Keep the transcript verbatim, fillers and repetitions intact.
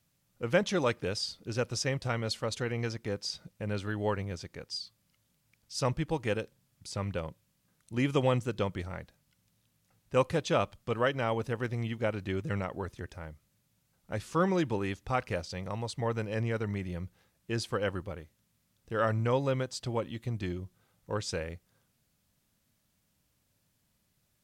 A venture like this is at the same time as frustrating as it gets and as rewarding as it gets. Some people get it, some don't. Leave the ones that don't behind. They'll catch up, but right now with everything you've got to do, they're not worth your time. I firmly believe podcasting, almost more than any other medium, is for everybody. There are no limits to what you can do or say.